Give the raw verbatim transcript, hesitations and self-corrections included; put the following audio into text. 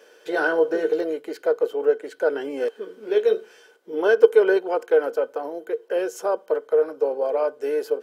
यहाँ वो देख लेंगे किसका कसूर है किसका नहीं है। लेकिन मैं तो केवल एक बात कहना चाहता हूँ कि ऐसा प्रकरण दोबारा देश और